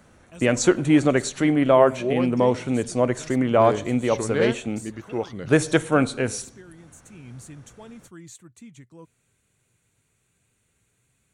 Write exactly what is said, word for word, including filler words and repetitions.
The uncertainty is not extremely large in the motion, it's not extremely large in the observation. This difference is